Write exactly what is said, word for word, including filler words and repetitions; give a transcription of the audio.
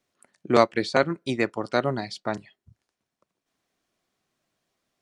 Lo apresaron y deportaron a España.